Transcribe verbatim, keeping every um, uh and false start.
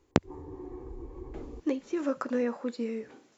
найди в окно я худею